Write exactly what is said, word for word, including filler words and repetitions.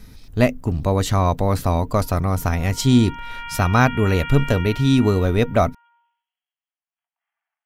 และกลุ่มปวชปวสกศนสายอาชีพสามารถดูรายละเอียดเพิ่มเติมได้ที่ ดับเบิลยู ดับเบิลยู ดับเบิลยู ดอท